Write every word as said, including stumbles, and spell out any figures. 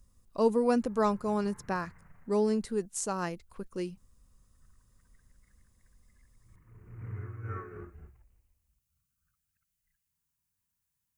Over went the bronco on its back, rolling to its side quickly.